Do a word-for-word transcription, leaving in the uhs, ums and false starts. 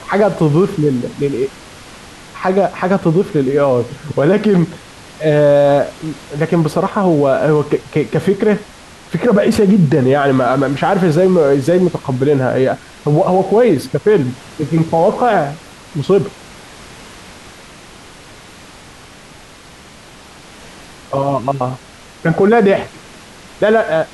حاجه تضيف لل, لل... حاجه حاجه تضيف للاي اي. ولكن آه لكن بصراحه هو هو ك... ك... كفكره فكره بائسه جدا يعني. ما... مش عارف ازاي ازاي متقبلينها. هي هو هو كويس كفيلم، لكن كواقع مصيبه. اه اه كان كلها ضحك. لا لا